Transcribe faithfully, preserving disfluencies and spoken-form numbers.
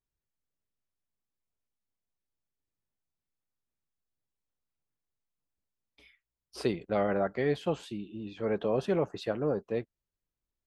Sí, la verdad que eso sí, y sobre todo si el oficial lo detecta.